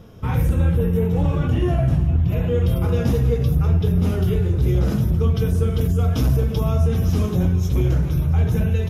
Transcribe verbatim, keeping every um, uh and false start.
I said I take it over here. And them take it and them not really care. Come to some exact them was and show them square. I tell them